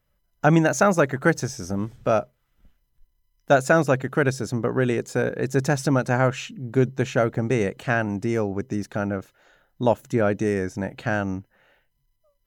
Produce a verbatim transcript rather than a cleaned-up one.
I mean, that sounds like a criticism, but that sounds like a criticism, but really it's a it's a testament to how sh- good the show can be. It can deal with these kind of lofty ideas, and it can